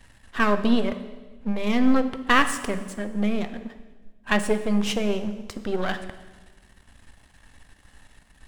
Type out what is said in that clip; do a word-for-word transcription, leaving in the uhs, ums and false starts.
Howbeit, man looked askance at man, as if in shame to be left